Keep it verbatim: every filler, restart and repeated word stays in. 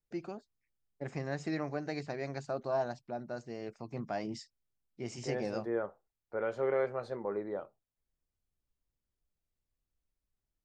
picos, al final se dieron cuenta que se habían gastado todas las plantas del fucking país. Y así se Tiene quedó. sentido. Pero eso creo que es más en Bolivia.